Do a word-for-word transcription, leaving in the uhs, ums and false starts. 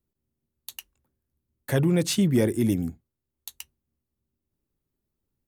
Kaduna Cibiyar Ilimi.